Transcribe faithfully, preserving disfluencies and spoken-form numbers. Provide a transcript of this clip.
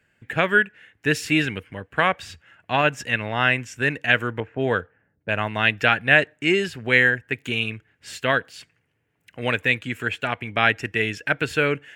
Covered this season with more props, odds, and lines than ever before. bet online dot net is where the game starts. I want to thank you for stopping by today's episode